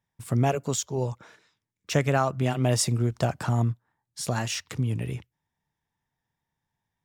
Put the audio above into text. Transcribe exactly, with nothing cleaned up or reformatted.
for medical school. Check it out, beyond medicine group dot com slash community.